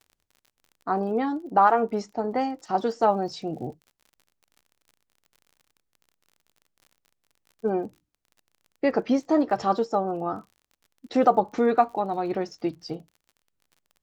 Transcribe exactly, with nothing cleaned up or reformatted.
아니면 나랑 비슷한데 자주 싸우는 친구. 응. 그러니까 비슷하니까 자주 싸우는 거야. 둘 다 막 불 같거나 막 이럴 수도 있지.